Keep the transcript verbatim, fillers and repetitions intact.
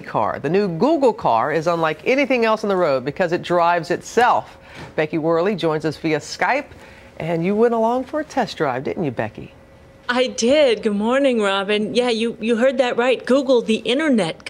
car. The new Google car is unlike anything else on the road because it drives itself. Becky Worley joins us via Skype, and you went along for a test drive, didn't you, Becky? I did. Good morning, Robin. Yeah, you, you heard that right. Google, the internet